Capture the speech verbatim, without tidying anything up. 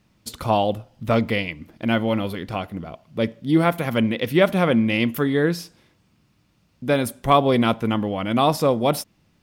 called The Game, and everyone knows what you're talking about. Like, you have to have a if you have to have a name for yours, then it's probably not the number one. And also, what's